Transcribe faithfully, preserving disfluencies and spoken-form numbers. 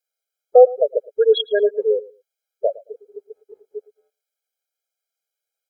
Felt like a British gentleman.